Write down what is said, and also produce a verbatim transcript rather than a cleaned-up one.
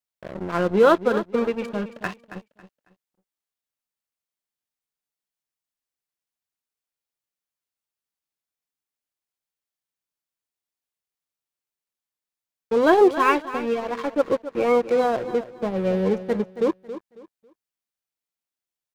العربيات ولا تكون بيبي شارك احسن؟ والله مش عارفة، هي على حسب اختي يعني كده، لسه يعني لسه بتشوف